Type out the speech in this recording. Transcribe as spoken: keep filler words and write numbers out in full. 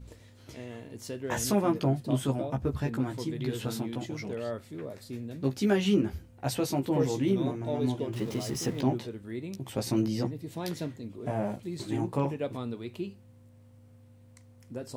À cent vingt ans, nous serons à peu près comme un type de soixante ans aujourd'hui. Donc t'imagines, à soixante ans aujourd'hui, ma maman vient de fêter ses soixante-dix, donc soixante-dix ans, euh, on est encore